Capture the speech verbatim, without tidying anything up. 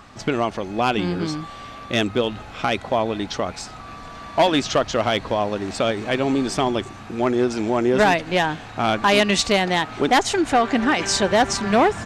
It's been around for a lot of mm-hmm. years, and build high-quality trucks. All these trucks are high quality, so I, I don't mean to sound like one is and one isn't. Right, yeah. Uh, I understand that. That's from Falcon Heights, so that's north